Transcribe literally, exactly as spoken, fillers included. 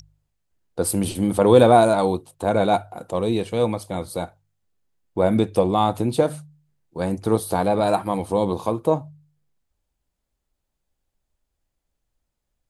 بس مش مفروله بقى او تتهرى، لا طريه شويه وماسكه نفسها. وبعدين بتطلعها تنشف، وبعدين ترص عليها بقى لحمه مفرومه بالخلطه.